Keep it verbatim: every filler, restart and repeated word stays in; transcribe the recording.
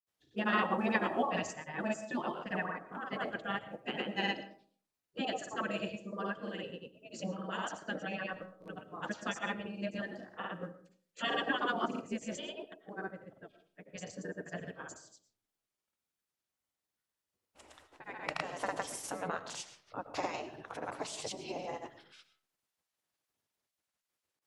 Yeah, we have an office now, we're still up there, we're but not open, and then yes, somebody is locally using the last of the area of the last, so I mean, Zealand, um, trying to find out what's existing, or with the, I guess, the better past. Okay, thanks so much. Okay, I've got a question here.